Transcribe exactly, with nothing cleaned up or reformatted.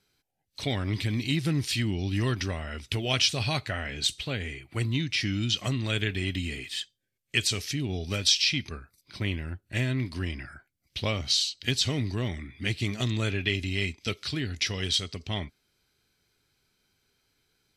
Corn can even fuel your drive to watch the Hawkeyes play when you choose unleaded eighty-eight. It's a fuel that's cheaper, cleaner, and greener. Plus, it's homegrown, making unleaded eighty-eight the clear choice at the pump.